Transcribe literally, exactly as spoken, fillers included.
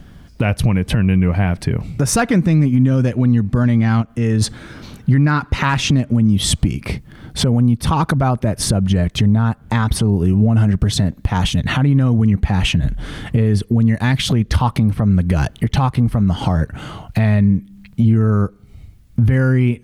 that's when it turned into a have to. The second thing that you know that when you're burning out is you're not passionate when you speak. So when you talk about that subject, you're not absolutely one hundred percent passionate. How do you know when you're passionate? Is when you're actually talking from the gut. You're talking from the heart, and you're very